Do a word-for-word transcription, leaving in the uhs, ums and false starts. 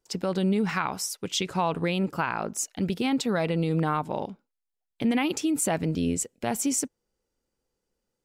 to build a new house, which she called Rain Clouds, and began to write a new novel. In the nineteen seventies, Bessie